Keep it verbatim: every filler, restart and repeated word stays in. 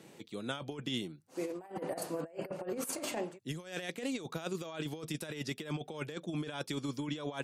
Kiona body. Ihoya rĩake rĩgĩũka thutha wa riboti itarĩ njĩkĩre mũkonde kumĩra atĩ ũthuthuria wa